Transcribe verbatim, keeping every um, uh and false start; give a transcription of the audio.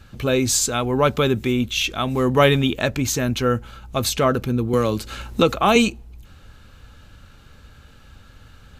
place. Uh, we're right by the beach, and we're right in the epicenter of startup in the world. Look, I